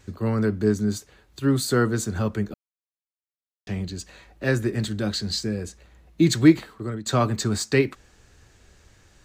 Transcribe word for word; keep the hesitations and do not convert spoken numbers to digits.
growing their business through service and helping changes. As the introduction says, each week we're going to be talking to a state